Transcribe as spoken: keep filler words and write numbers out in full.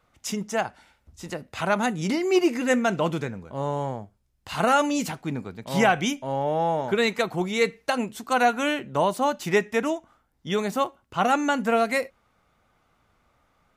진짜 진짜 바람 한 일 밀리그램만 넣어도 되는 거예요. 어. 바람이 잡고 있는 거거든요. 기압이. 어. 어. 그러니까 거기에 딱 숟가락을 넣어서 지렛대로 이용해서 바람만 들어가게